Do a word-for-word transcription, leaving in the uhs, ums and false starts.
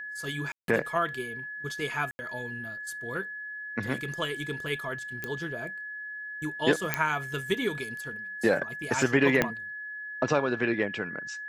So you have okay. the card game, which they have their own uh, sport. Mm-hmm. So you can play. You can play cards. You can build your deck. You also yep. have the video game tournaments. Yeah, like the it's a video game. game. I'm talking about the video game tournaments.